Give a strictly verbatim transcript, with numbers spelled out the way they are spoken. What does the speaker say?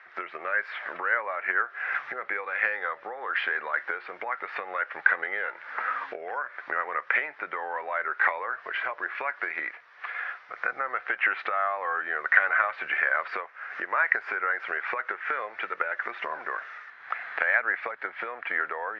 If there's a nice rail out here, we might be able to hang a roller shade like this and block the sunlight from coming in. Or we might want to paint the door a lighter color, which will help reflect the heat. But that might not fit your style or, you know, the kind of house that you have, so you might consider adding some reflective film to the back of the storm door. To add reflective film to your door,